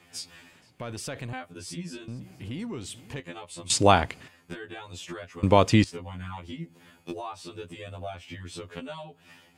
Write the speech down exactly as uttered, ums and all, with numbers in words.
By the second half of the season, he was picking up some slack there down the stretch when Bautista went out. He blossomed at the end of last year. So Cano,